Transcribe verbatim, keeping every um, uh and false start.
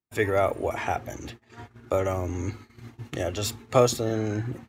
figure out what happened. But um yeah, just posting